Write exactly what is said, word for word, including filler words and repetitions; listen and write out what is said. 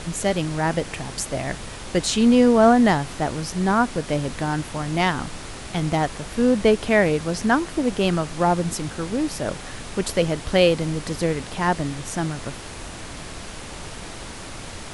and setting rabbit traps there, but she knew well enough that was not what they had gone for now, and that the food they carried was not for the game of Robinson Crusoe, which they had played in the deserted cabin the summer before.